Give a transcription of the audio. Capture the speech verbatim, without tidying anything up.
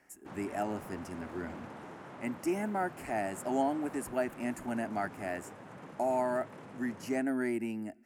the elephant in the room. And Dan Marquez, along with his wife Antoinette Marquez, are regenerating